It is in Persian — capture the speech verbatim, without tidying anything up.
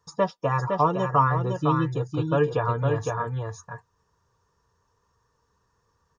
در حال راه اندازی یک ابتکار جهانی هستند.